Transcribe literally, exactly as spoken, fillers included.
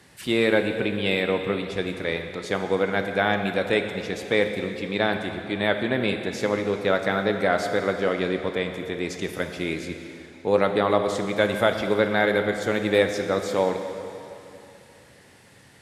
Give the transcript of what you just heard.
Fiera di Primiero, provincia di Trento. Siamo governati da anni da tecnici esperti lungimiranti, che più ne ha più ne mette, e siamo ridotti alla canna del gas per la gioia dei potenti tedeschi e francesi. Ora abbiamo la possibilità di farci governare da persone diverse dal solito.